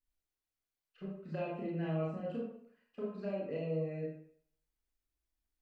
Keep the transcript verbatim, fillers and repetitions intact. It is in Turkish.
Çok güzel filmler var. Sana çok çok güzel e,